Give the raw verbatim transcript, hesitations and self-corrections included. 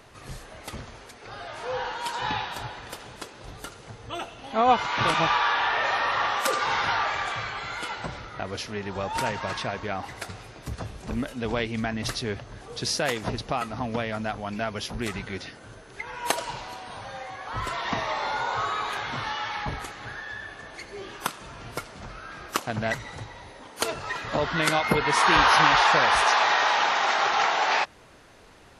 Oh, that was really well played by Chai Biao. The, the way he managed to to save his partner Hong Wei on that one, that was really good. And that opening up with the Steve smash first.